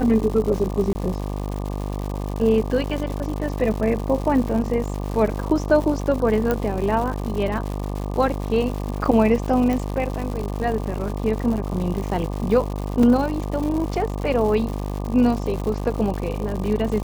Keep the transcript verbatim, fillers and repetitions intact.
también te tocó hacer cositas. Eh, tuve que hacer cositas, pero fue poco, entonces por justo, justo por eso te hablaba, y era porque como eres toda una experta en películas de terror, quiero que me recomiendes algo. Yo no he visto muchas, pero hoy, no sé, justo como que las vibras están